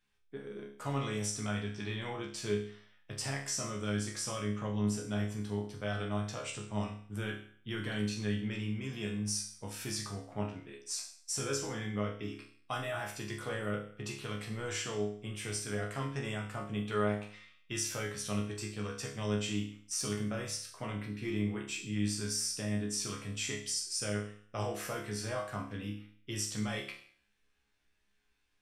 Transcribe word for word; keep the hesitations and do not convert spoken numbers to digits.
commonly estimated that in order to attack some of those exciting problems that Nathan talked about and I touched upon, that you're going to need many millions of physical quantum bits. So that's what we mean by big. I now have to declare a particular commercial interest of our company. Our company, Dirac, is focused on a particular technology, silicon-based quantum computing, which uses standard silicon chips. So the whole focus of our company is to make